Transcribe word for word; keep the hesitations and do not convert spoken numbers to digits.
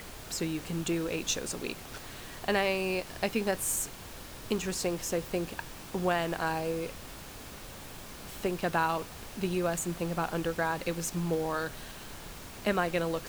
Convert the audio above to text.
so you can do eight shows a week. And I, I think that's interesting because I think when I think about the U S and think about undergrad, it was more, am I going to look